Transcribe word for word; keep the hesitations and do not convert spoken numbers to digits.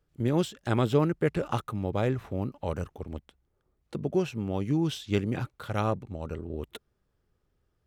مےٚ اوس ایمیزان پیٹھٕ اکھ موبایل فون آرڈر کوٚرمت تہٕ بہٕ گوس مایوس ییٚلہ مےٚ اکھ خراب ماڈل ووت۔